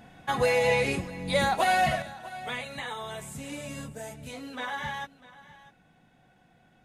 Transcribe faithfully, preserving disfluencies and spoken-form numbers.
Way, yeah. Way. Right now I see you back in my